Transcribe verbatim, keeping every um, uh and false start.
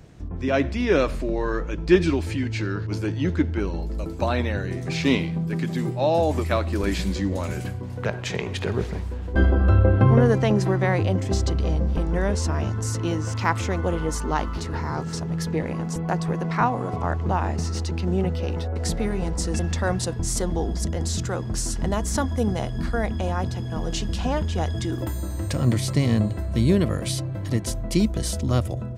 The idea for a digital future was that you could build a binary machine that could do all the calculations you wanted. That changed everything. One of the things we're very interested in in neuroscience is capturing what it is like to have some experience. That's where the power of art lies, is to communicate experiences in terms of symbols and strokes. And that's something that current A I technology can't yet do. To understand the universe at its deepest level,